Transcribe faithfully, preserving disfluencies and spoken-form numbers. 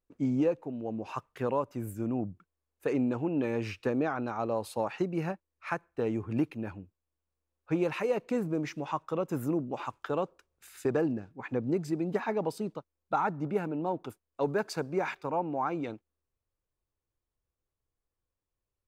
إياكم ومحقرات الذنوب فإنهن يجتمعن على صاحبها حتى يهلكنه. هي الحقيقة كذب مش محقرات الذنوب، محقرات في بالنا وإحنا بنكذب إن دي حاجة بسيطة بعدي بيها من موقف أو بكسب بيها احترام معين